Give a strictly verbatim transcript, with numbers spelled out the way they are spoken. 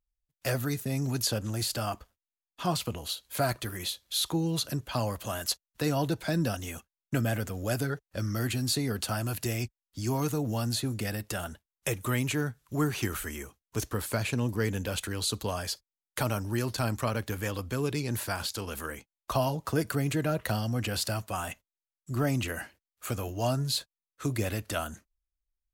everything would suddenly stop. Hospitals, factories, schools, and power plants, they all depend on you. No matter the weather, emergency, or time of day, you're the ones who get it done. At Grainger, we're here for you with professional-grade industrial supplies. Count on real-time product availability and fast delivery. Call, click Grainger dot com, or just stop by. Grainger, for the ones who get it done.